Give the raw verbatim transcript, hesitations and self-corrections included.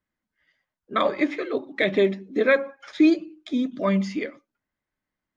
Now, if you look at it, there are three key points here.